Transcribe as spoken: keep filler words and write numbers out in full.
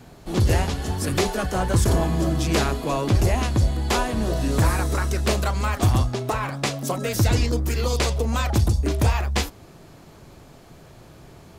puder, serem tratadas como um dia qualquer. Ai meu Deus. Cara, pra que tão dramático? Uh-huh. Para, só deixa aí no piloto automático. E cara,